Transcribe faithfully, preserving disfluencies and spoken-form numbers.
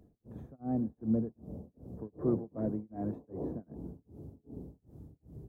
to sign and submit it for approval by the United States Senate.